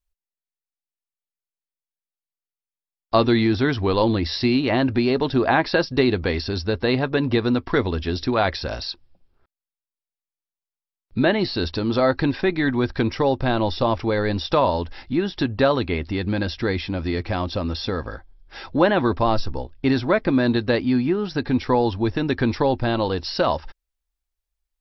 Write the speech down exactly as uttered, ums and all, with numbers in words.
Other users will only see and be able to access databases that they have been given the privileges to access. Many systems are configured with control panel software installed, used to delegate the administration of the accounts on the server. Whenever possible, it is recommended that you use the controls within the control panel itself